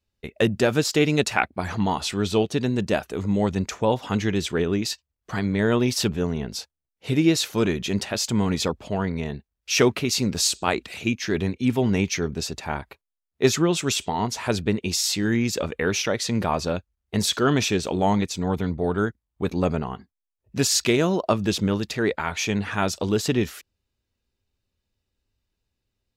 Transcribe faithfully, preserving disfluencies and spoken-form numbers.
A devastating attack by Hamas resulted in the death of more than twelve hundred Israelis, primarily civilians. Hideous footage and testimonies are pouring in, showcasing the spite, hatred, and evil nature of this attack. Israel's response has been a series of airstrikes in Gaza and skirmishes along its northern border with Lebanon. The scale of this military action has elicited